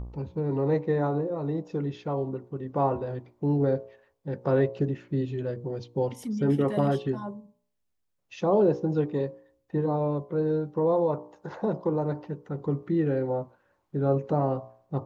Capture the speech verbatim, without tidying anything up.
Non è che all- all'inizio lisciavo un bel po' di palle, perché comunque è parecchio difficile come Che sport. Sembra significa facile. lisciavo? Lisciavo nel senso che tira- pre- provavo a- con la racchetta a colpire, ma in realtà